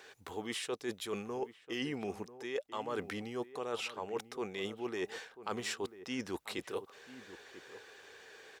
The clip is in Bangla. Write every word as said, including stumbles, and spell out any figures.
ভবিষ্যতের জন্য এই মুহূর্তে আমার বিনিয়োগ করার সামর্থ্য নেই বলে আমি সত্যিই দুঃখিত।